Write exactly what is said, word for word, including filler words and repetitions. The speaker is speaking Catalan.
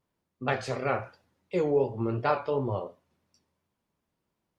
Vaig errat: heu augmentat el mal.